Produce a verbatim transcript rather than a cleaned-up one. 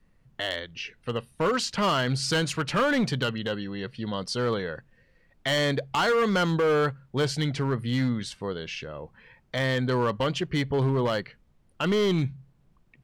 Edge for the first time since returning to W W E a few months earlier. And I remember listening to reviews for this show, and there were a bunch of people who were like, I mean,